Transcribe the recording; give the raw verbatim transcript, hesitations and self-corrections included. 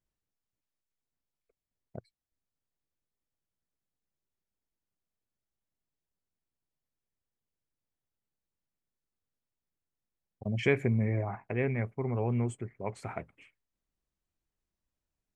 وانا شايف ان هي- حاليا هي فورمولا واحد وصلت لاقصى حاجه.